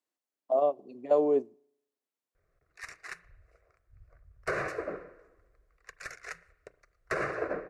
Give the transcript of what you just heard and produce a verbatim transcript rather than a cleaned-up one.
اه بنتجوز.